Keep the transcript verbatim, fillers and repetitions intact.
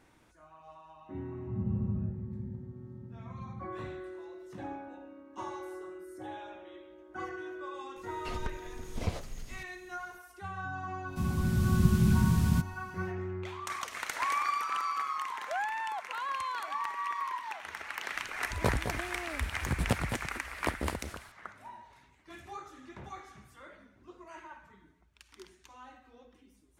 Good fortune, good fortune, sir. Look what I have for you. Here's five gold pieces.